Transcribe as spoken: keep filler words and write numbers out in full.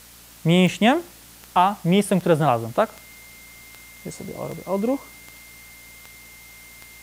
mięśniem, a miejscem, które znalazłem, tak? Ja sobie robię odruch.